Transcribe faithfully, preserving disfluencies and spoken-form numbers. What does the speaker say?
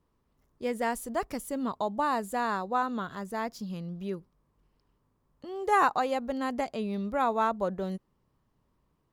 Yɛdze aseda kɛse ma ɔbɔ adze a wama adze akye hɛn bio. Nda a ɔyɛ benada ewimbere a wɔabɔ dɔn